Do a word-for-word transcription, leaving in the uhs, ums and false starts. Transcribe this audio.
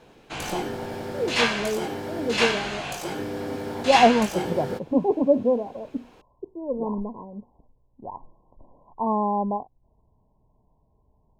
It was a good at it. Yeah, I won't look it up. It was a good at it. She was running behind. Yeah. Um,